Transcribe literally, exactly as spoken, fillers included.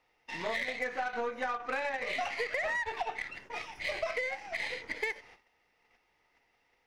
Mummy के साथ हो गया प्रैंक।